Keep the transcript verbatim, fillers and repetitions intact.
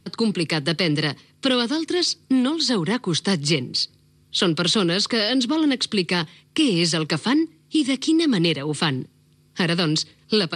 complicat d'aprendre, però a d'altres no els haurà costat gens. Són persones que ens volen explicar què és el que fan i de quina manera ho fan. Ara, doncs, la